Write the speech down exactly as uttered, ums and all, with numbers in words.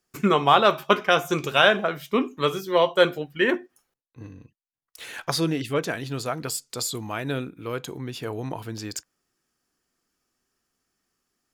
Ein normaler Podcast sind dreieinhalb Stunden. Was ist überhaupt dein Problem? Mhm. Ach so, ne, ich wollte eigentlich nur sagen, dass dass so meine Leute um mich herum, auch wenn sie jetzt